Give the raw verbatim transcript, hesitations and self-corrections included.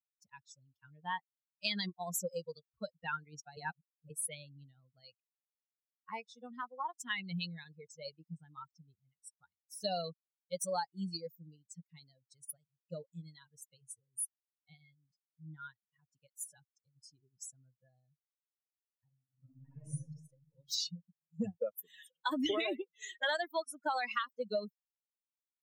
to actually encounter that. And I'm also able to put boundaries by, by saying, you know, like, I actually don't have a lot of time to hang around here today because I'm off to meet my next client. So it's a lot easier for me to kind of just like go in and out of spaces and not have to get sucked into some of the, I don't know, I just say bullshit. other, that other folks of color have to go